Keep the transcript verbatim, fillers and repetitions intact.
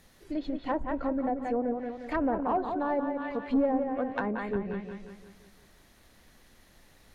Üblichen Tastenkombinationen kann man ausschneiden, kopieren und einfügen.